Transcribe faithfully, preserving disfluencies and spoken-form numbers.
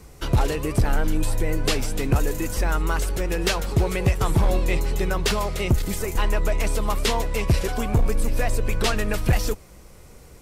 All of the time you spend wasting, all of the time I spend alone. One minute I'm home and then I'm gone. You say I never answer my phone, and if we moving too fast, it'll be gone in a flash.